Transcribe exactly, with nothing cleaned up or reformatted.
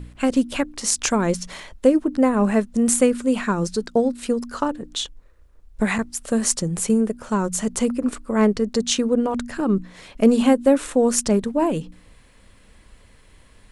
Had he kept his tryst, they would now have been safely housed at Oldfield Cottage. Perhaps Thurston, seeing the clouds, had taken for granted that she would not come, and he had therefore stayed away.